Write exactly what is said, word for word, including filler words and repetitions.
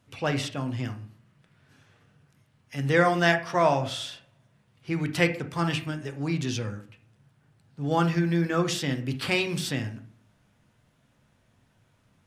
placed on him. And there on that cross, he would take the punishment that we deserved. The one who knew no sin became sin